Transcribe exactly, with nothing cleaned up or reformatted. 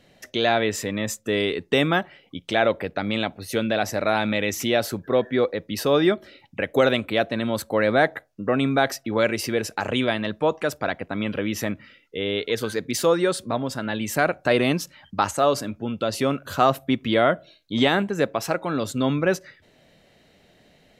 claves en este tema y claro que también la posición de la cerrada merecía su propio episodio. Recuerden que ya tenemos quarterback, running backs y wide receivers arriba en el podcast para que también revisen eh, esos episodios. Vamos a analizar tight ends basados en puntuación half P P R y ya antes de pasar con los nombres,